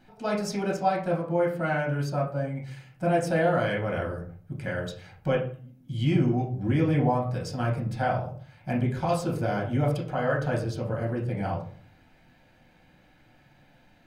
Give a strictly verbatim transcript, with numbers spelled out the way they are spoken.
I'd like to see what it's like to have a boyfriend or something. Then I'd say, all right, whatever, who cares? But you really want this, and I can tell. And because of that, you have to prioritize this over everything else.